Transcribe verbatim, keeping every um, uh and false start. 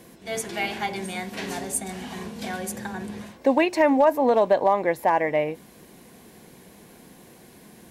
There's a very high demand for medicine, and they always come. The wait time was a little bit longer Saturday.